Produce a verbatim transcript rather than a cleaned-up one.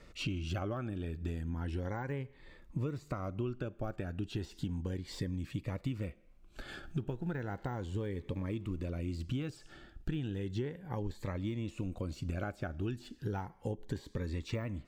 și jaloanele de majorare, vârsta adultă poate aduce schimbări semnificative. După cum relata Zoe Tomaidu de la S B S, prin lege, australienii sunt considerați adulți la optsprezece ani.